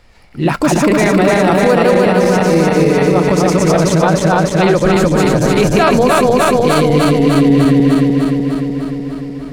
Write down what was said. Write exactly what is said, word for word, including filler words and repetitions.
Las cosas que me dan afuera, las cosas que se van a llevar, ahí lo ponemos. Estamos